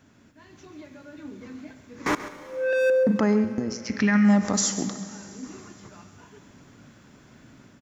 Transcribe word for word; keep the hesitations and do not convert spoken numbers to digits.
появилась стеклянная посуда.